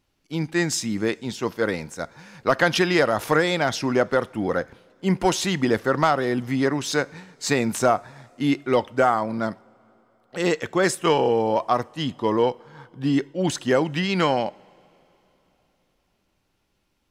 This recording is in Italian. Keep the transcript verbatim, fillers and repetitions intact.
intensive in sofferenza. La cancelliera frena sulle aperture. Impossibile fermare il virus senza i lockdown. E questo articolo di Uschi Audino